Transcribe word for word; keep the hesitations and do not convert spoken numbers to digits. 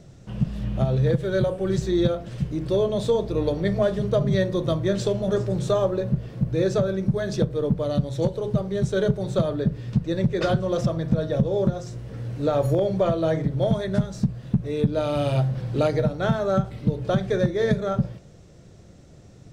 al jefe de la policía, y todos nosotros, los mismos ayuntamientos, también somos responsables de esa delincuencia, pero para nosotros también ser responsables, tienen que darnos las ametralladoras, las bombas lacrimógenas, eh, la, la granada, los tanques de guerra.